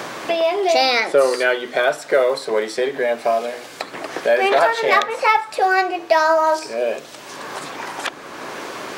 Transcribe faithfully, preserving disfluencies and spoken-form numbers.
Chance. So now you passed go. So what do you say to grandfather? That is not chance. Grandfather, have two hundred dollars. Good.